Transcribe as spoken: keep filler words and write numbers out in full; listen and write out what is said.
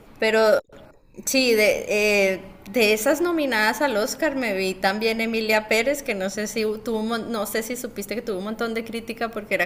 Pero sí, de, eh, de esas nominadas al Oscar me vi también Emilia Pérez, que no sé si tuvo, un mon- no sé si supiste que tuvo un montón de crítica porque era